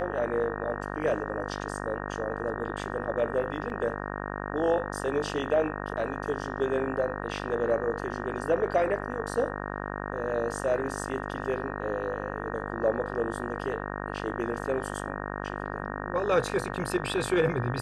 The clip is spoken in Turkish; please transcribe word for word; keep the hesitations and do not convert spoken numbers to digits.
Yani mantıklı geldi bana açıkçası. Ben şu ana kadar böyle bir şeyden haberdar değilim de bu senin şeyden, kendi tecrübelerinden, eşinle beraber o tecrübenizden mi kaynaklı, yoksa e, servis yetkililerin e, ya da kullanma kılavuzundaki şey belirtilen husus mu bu şekilde? Vallahi açıkçası kimse bir şey söylemedi. Biz